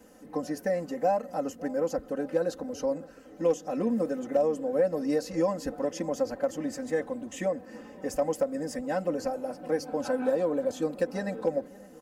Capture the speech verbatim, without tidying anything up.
Consiste en llegar a los primeros actores viales, como son los alumnos de los grados noveno, diez y once, próximos a sacar su licencia de conducción. Estamos también enseñándoles a la responsabilidad y obligación que tienen como